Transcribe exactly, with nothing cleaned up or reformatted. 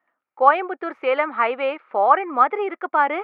Coimbatore Salem highway foreign மாதிரி இருக்கு பாரு.